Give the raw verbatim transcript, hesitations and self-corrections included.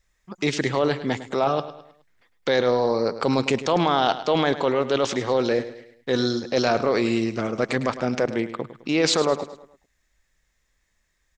y frijoles mezclados, pero como que toma, toma el color de los frijoles, el, el arroz, y la verdad que es bastante rico. Y eso lo,